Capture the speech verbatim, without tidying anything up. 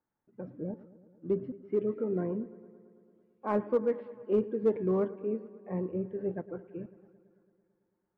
plus plus, digits zero to nine, alphabets A to Z lowercase and A to Z uppercase,